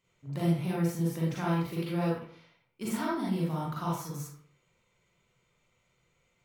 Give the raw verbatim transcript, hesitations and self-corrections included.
Ben Harrison has been trying to figure out is how many of Von Castle's